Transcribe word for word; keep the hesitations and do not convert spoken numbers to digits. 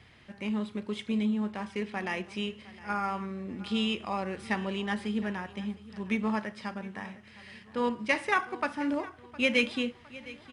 करते हैं उसमें कुछ भी नहीं होता, सिर्फ इलायची, घी और सेमोलिना से ही बनाते हैं, वो भी बहुत अच्छा बनता है। तो जैसे आपको पसंद हो, ये देखिए